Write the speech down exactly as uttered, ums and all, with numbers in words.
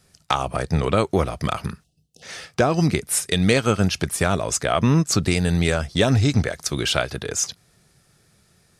Arbeiten oder Urlaub machen? Darum geht's in mehreren Spezialausgaben, zu denen mir Jan Hegenberg zugeschaltet ist.